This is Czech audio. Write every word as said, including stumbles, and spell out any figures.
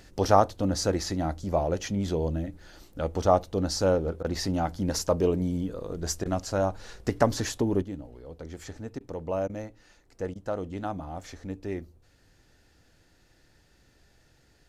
Pořád to nese rysy nějaký válečný zóny, pořád to nese rysy nějaký nestabilní destinace a teď tam seš s tou rodinou. Jo? Takže všechny ty problémy, který ta rodina má, všechny ty